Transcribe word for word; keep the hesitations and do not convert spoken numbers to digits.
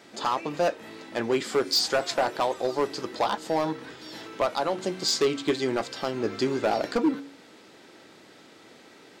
top of it and wait for it to stretch back out over to the platform, but I don't think the stage gives you enough time to do that. I could be